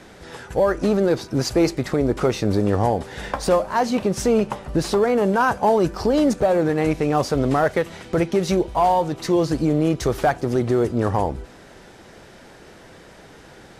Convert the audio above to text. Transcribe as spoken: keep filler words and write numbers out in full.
or even the, the space between the cushions in your home. So as you can see, the Sirena not only cleans better than anything else on the market, but it gives you all the tools that you need to effectively do it in your home.